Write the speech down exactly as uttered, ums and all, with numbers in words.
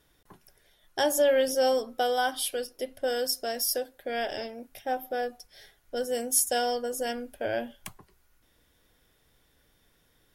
As a result, Balash was deposed by Sukra and Kavadh was installed as emperor.